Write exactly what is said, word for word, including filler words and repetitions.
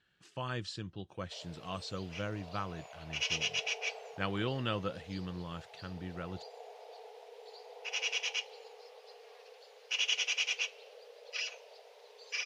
Five simple questions are so very valid and important. Now, we all know that a human life can be relative.